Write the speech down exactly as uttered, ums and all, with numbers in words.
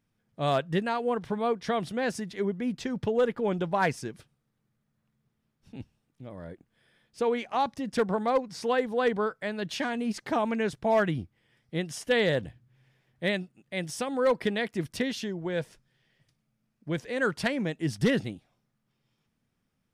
uh, did not want to promote Trump's message. It would be too political and divisive. All right. So he opted to promote slave labor and the Chinese Communist Party instead. And and some real connective tissue with with entertainment is Disney.